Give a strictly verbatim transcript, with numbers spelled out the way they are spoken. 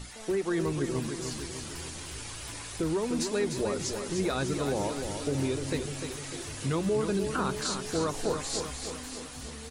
Slavery among the Romans. The Roman slave was, in the eyes of the law, only a thing, no more than an ox or a horse.